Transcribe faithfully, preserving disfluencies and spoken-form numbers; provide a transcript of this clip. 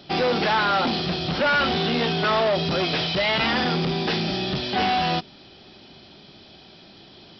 Two dollars, some do you know where you stand?